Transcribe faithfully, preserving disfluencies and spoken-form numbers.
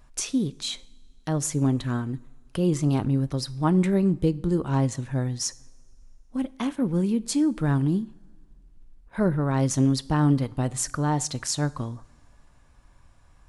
Teach, Elsie went on, gazing at me with those wondering big blue eyes of hers. Whatever will you do, Brownie? Her horizon was bounded by the scholastic circle.